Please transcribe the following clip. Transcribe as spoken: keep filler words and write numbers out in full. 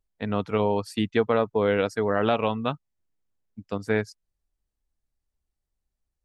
en otro sitio para poder asegurar la ronda. Entonces,